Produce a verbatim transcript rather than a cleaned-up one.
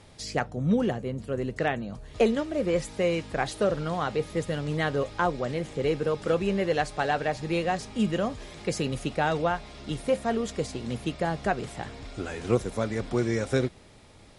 se acumula dentro del cráneo. El nombre de este trastorno, a veces denominado agua en el cerebro, proviene de las palabras griegas hidro, que significa agua, y céfalus, que significa cabeza. La hidrocefalia puede hacer